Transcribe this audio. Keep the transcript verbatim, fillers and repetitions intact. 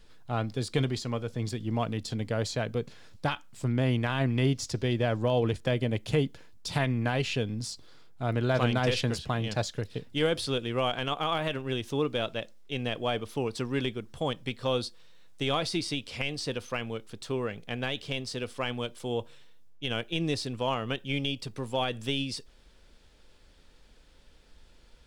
Um, there's going to be some other things that you might need to negotiate, but that for me now needs to be their role if they're going to keep ten nations, um, eleven playing nations test playing yeah. Test cricket. You're absolutely right, and I, I hadn't really thought about that in that way before. It's a really good point, because the I C C can set a framework for touring, and they can set a framework for, you know, in this environment, you need to provide these